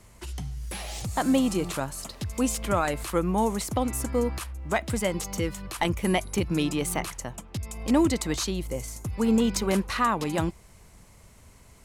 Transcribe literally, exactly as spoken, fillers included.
At Media Trust, we strive for a more responsible, representative and connected media sector. In order to achieve this, we need to empower young